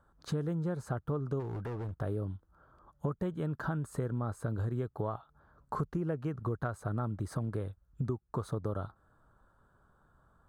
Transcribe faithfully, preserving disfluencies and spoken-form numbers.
Challenger ᱥᱟᱴᱚᱞ ᱫᱚ ᱩᱰᱟᱹᱣᱮᱱ ᱛᱟᱭᱚᱢ ᱚᱴᱮᱡ ᱮᱱᱠᱷᱟᱱ ᱥᱮᱨᱢᱟ ᱥᱟᱸᱜᱷᱟᱨᱤᱭᱟᱹ ᱠᱚᱣᱟᱜ ᱠᱷᱩᱛᱤ ᱞᱟᱹᱜᱤᱫ ᱜᱚᱴᱟ ᱥᱟᱱᱟᱢ ᱫᱤᱥᱚᱢ ᱜᱮ ᱫᱩᱠ ᱠᱚ ᱥᱚᱫᱚᱨᱟ ᱾